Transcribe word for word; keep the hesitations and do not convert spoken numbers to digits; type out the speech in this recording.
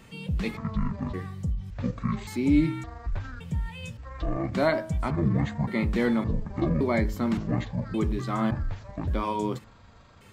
Make see that I ain't there no like some would design the whole